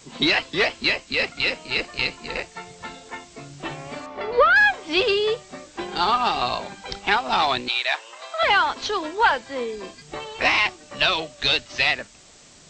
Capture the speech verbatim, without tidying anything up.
Yeah, yeah, yeah, yeah, yeah, yeah, yeah, yeah. Wazzy! Oh, hello, Anita. My Aunt Chew, Wazzy. That no good Santa.